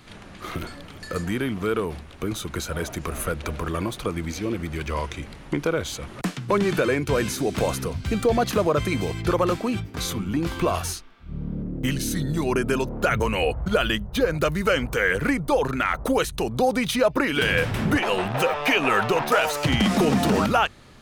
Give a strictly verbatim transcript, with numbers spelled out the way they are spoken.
A dire il vero, penso che saresti perfetto per la nostra divisione videogiochi. Mi interessa. Ogni talento ha il suo posto. Il tuo match lavorativo, trovalo qui, su Link Plus. Il Signore dell'Ottagono, la leggenda vivente, ritorna questo dodici aprile. Bill the Killer Dotrevsky contro la...